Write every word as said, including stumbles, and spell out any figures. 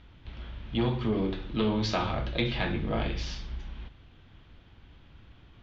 York Road, Lower Sahat and Canning Rise.